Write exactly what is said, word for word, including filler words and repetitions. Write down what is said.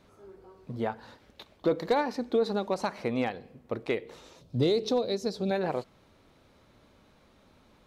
Ya. Lo que acabas de decir tú es una cosa genial. ¿Por qué? De hecho, esa es una de las razones